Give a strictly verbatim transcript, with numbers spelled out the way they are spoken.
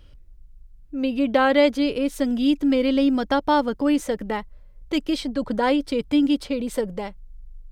मिगी डर ऐ जे एह् संगीत मेरे लेई मता भावुक होई सकदा ऐ ते किश दुखदाई चेतें गी छेड़ी सकदा ऐ।